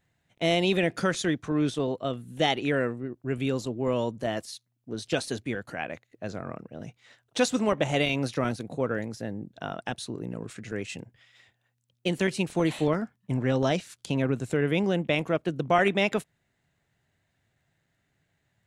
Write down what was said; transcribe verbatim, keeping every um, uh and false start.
And even a cursory perusal of that era re- reveals a world that was just as bureaucratic as our own, really. Just with more beheadings, drawings, and quarterings, and uh, absolutely no refrigeration. In thirteen forty-four, in real life, King Edward the Third of England bankrupted the Barty Bank of